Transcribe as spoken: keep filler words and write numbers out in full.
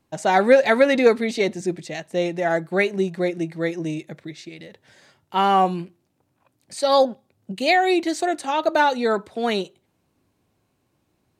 So I really, I really do appreciate the super chats. They, they are greatly, greatly, greatly appreciated. Um, so Gary, to sort of talk about your point,